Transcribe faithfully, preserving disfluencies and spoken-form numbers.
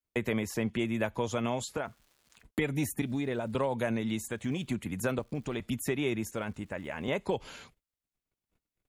messa in piedi da Cosa Nostra per distribuire la droga negli Stati Uniti utilizzando appunto le pizzerie e i ristoranti italiani. Ecco,